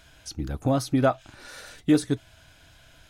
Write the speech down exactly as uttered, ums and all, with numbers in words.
고맙습니다. 이어서